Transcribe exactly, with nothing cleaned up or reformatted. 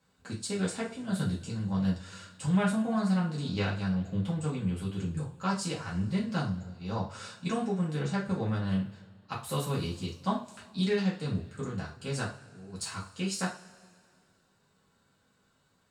그 책을 살피면서 느끼는 거는 정말 성공한 사람들이 이야기하는 공통적인 요소들은 몇 가지 안 된다는 거예요. 이런 부분들을 살펴보면은 앞서서 얘기했던 일을 할 때 목표를 낮게 잡고 작게 시작